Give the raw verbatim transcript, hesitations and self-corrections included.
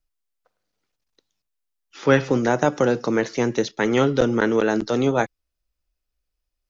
Fue fundada por el comerciante español don Manuel Antonio García.